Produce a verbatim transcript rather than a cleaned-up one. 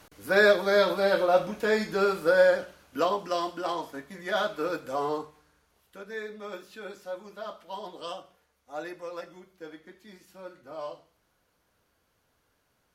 Vert, vert, vert, la bouteille de verre, blanc, blanc, blanc, ce qu'il y a dedans. Tenez, monsieur, ça vous apprendra. Allez boire la goutte avec petit soldat.